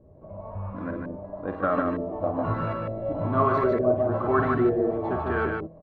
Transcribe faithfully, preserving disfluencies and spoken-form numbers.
And then they found me. No, it's like a recording they took to